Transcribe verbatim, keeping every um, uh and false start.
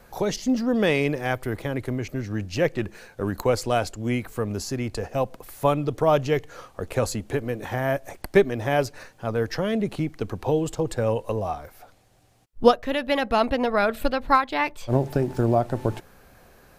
Questions remain after county commissioners rejected a request last week from the city to help fund the project. Our Kelsey Pittman, ha Pittman has how they're trying to keep the proposed hotel alive. What could have been a bump in the road for the project? I don't think they're locked up or